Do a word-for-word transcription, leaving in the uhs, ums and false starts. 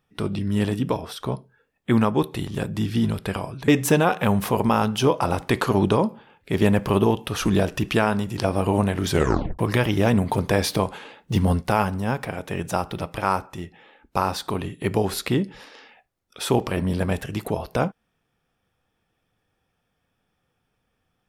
di miele di bosco e una bottiglia di vino Terolding. Bezzena è un formaggio a latte crudo che viene prodotto sugli altipiani di Lavarone e Luzern, Bulgaria, in un contesto di montagna caratterizzato da prati, pascoli e boschi, sopra i mille metri di quota.